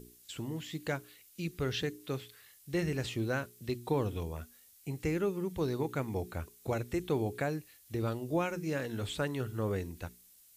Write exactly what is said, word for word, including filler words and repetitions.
su música y proyectos desde la ciudad de Córdoba. Integró el grupo de Boca en Boca, cuarteto vocal de vanguardia en los años noventa.